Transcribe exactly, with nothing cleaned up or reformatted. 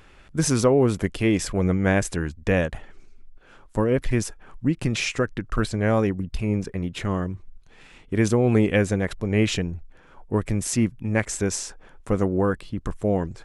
This is always the case when the master is dead, for if his reconstructed personality retains any charm, it is only as an explanation or conceived nexus for the work he performed.